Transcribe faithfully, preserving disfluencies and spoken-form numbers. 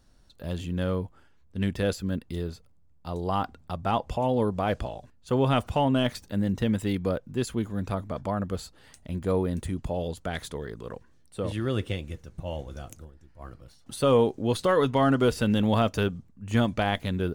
As you know, the New Testament is a lot about Paul or by Paul. So we'll have Paul next and then Timothy, but this week we're going to talk about Barnabas and go into Paul's backstory a little. So you really can't get to Paul without going through Barnabas. So we'll start with Barnabas, and then we'll have to jump back into